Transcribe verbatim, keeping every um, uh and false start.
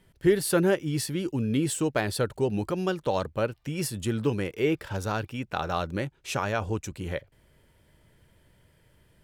پھر سنہ عیسوی انیس سو پینسٹھ کو مکمل طور پر تیس جلدوں میں ایک ہزار کی تعداد میں شائع ہو چکی ہے۔